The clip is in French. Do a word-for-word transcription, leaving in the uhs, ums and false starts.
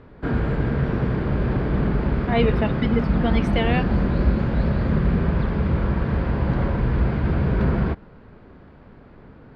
Ah, il veut faire que des trucs en extérieur.